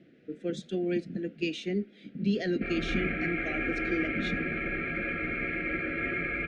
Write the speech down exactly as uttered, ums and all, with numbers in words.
for storage allocation, deallocation, and garbage collection.